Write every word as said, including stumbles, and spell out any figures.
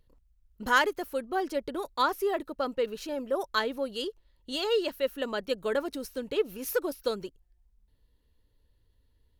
భారత ఫుట్బాల్ జట్టును ఆసియాడ్కు పంపే విషయంలో ఐఓఏ, ఏఐఎఫ్ఎఫ్ల మధ్య గొడవ చూస్తుంటే విసుగొస్తోంది.